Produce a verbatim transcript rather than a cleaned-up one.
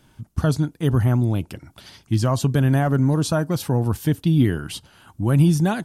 President Abraham Lincoln. He's also been an avid motorcyclist for over fifty years. When he's not